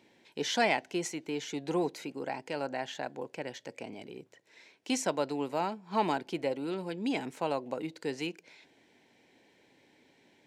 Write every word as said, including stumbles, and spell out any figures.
és saját készítésű drótfigurák eladásából kereste kenyerét. Kiszabadulva hamar kiderül, hogy milyen falakba ütközik,